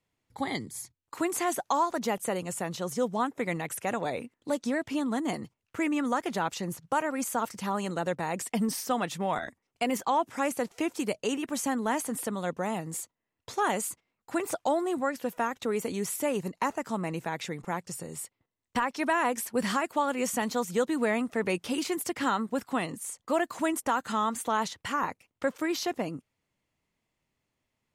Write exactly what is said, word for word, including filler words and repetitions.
Quince. Quince has all the jet-setting essentials you'll want for your next getaway, like European linen, premium luggage options, buttery soft Italian leather bags, and so much more. And is all priced at fifty to eighty percent less than similar brands. Plus, Quince only works with factories that use safe and ethical manufacturing practices. Pack your bags with high-quality essentials you'll be wearing for vacations to come with Quince. Go to quince.com slash pack for free shipping.